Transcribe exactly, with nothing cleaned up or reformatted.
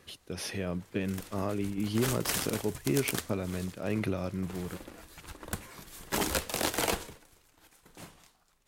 dass Herr Ben Ali jemals ins Europäische Parlament eingeladen wurde.